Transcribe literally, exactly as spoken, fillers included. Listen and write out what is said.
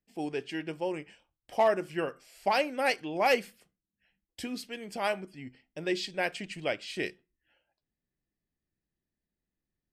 that you're devoting part of your finite life to spending time with you, and they should not treat you like shit.